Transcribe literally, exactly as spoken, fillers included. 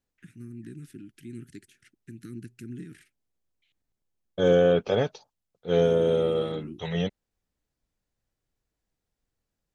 احنا عندنا في الكلين اركتكتشر انت عندك كام لاير؟ آه، تلاتة. آه، ال... دومين